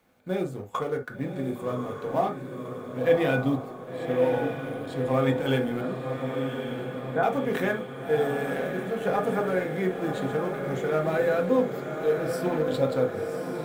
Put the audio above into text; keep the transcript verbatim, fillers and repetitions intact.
זה חלק בלתי נפרד מהתורה, ואין יהדות שלא, שיכולה להתעלם ממנו. ואף על פי כן, אני חושב שאף אחד לא יגיד, כששאלו את השאלה מה היהדות, אסור למשעת שעתיים.